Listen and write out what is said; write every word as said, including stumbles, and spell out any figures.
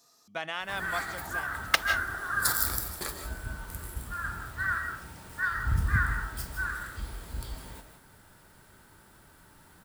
Banana mustard sandwich.